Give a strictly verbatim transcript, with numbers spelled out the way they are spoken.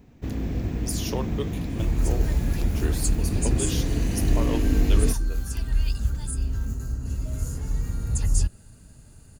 His short book, Mental Pictures, was published as part of The Residence.